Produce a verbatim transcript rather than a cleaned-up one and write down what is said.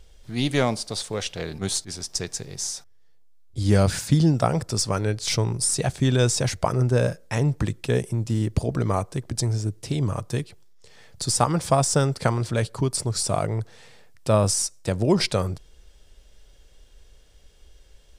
wie wir uns das vorstellen müssen, dieses C C S. Ja, vielen Dank. Das waren jetzt schon sehr viele, sehr spannende Einblicke in die Problematik bzw. Thematik. Zusammenfassend kann man vielleicht kurz noch sagen, dass der Wohlstand